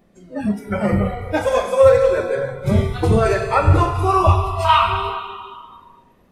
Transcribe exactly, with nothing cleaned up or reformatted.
そこ、そこだけちょっとやって。そこだけ。あの頃は、はぁ